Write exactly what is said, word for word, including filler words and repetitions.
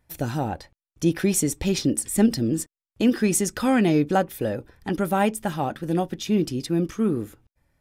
of the heart, decreases patients' symptoms, increases coronary blood flow, and provides the heart with an opportunity to improve.